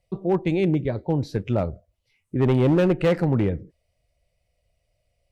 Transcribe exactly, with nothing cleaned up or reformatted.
போட்டிங்க, இன்னைக்கு account settle ஆகுது. இது நீங்கள் என்னன்னு கேட்க முடியாது.